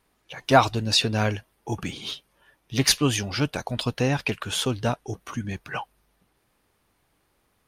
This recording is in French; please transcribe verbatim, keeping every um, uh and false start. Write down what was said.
La garde nationale obéit, l'explosion jeta contre terre quelques soldats aux plumets blancs.